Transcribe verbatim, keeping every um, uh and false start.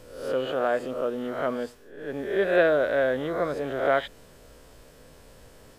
socializing for the newcomers. In, in the uh, newcomers introduction,